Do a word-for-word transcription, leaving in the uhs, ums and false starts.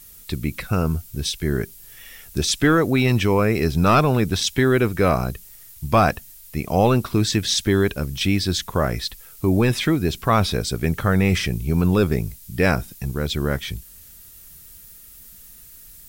to become the Spirit. The Spirit we enjoy is not only the Spirit of God, but the all-inclusive Spirit of Jesus Christ, who went through this process of incarnation, human living, death, and resurrection.